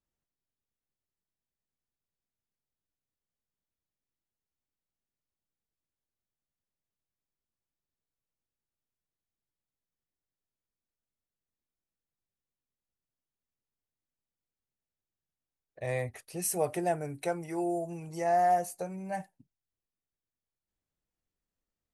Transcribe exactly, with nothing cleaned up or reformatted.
آه كنت لسه واكلها من كام يوم، يا استنى.